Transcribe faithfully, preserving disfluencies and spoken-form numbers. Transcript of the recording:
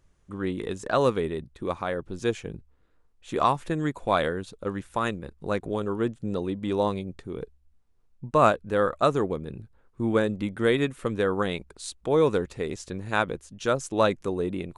degree is elevated to a higher position, she often requires a refinement like one originally belonging to it. But there are other women who, when degraded from their rank, spoil their taste and habits just like the lady in